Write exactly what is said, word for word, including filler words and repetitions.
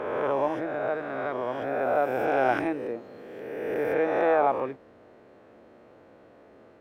vamos a intentar enmendarlo, vamos a intentar decirle a la gente que frene a la policía.